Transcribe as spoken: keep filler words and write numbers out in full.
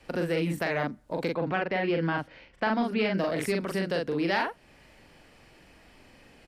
de Instagram o que comparte a alguien más, estamos viendo el cien por ciento de tu vida,